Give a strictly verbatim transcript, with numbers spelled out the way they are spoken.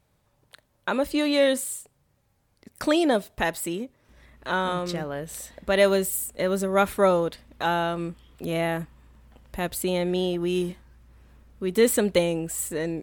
I'm a few years clean of Pepsi. Um, I'm jealous. But it was it was a rough road. Um, yeah, Pepsi and me, we we did some things, and